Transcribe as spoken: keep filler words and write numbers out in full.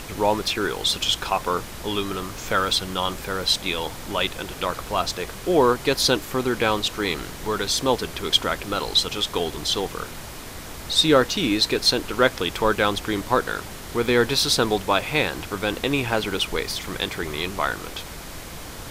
The raw materials such as copper, aluminum, ferrous and non-ferrous steel, light and dark plastic, or gets sent further downstream where it is smelted to extract metals such as gold and silver. C R Ts get sent directly to our downstream partner, where they are disassembled by hand to prevent any hazardous waste from entering the environment.